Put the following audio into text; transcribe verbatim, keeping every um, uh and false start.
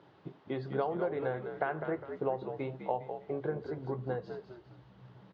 is grounded in a tantric philosophy of intrinsic goodness.